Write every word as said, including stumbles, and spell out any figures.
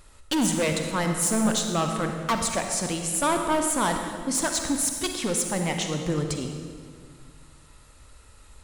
It is rare to find so much love for an abstract study side by side with such conspicuous financial ability.